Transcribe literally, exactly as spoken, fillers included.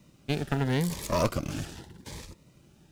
Kom er mee. Oh, kan er niet.